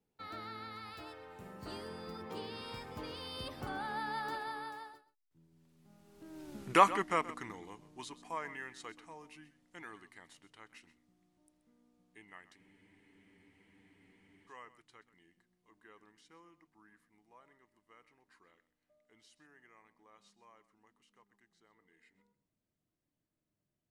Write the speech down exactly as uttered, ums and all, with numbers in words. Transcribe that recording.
Doctor Papacanola was a pioneer in cytology and early cancer detection. In nineteen described the technique of gathering cellular debris from the lining of the vaginal tract and smearing it on a glass slide for microscopic examination